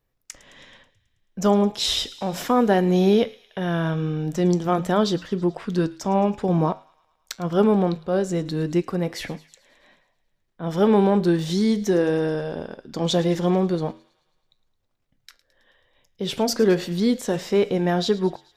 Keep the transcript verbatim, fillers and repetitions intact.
Donc, en fin d'année euh, deux mille vingt et un, j'ai pris beaucoup de temps pour moi, un vrai moment de pause et de déconnexion, un vrai moment de vide euh, dont j'avais vraiment besoin. Et je pense que le vide, ça fait émerger beaucoup.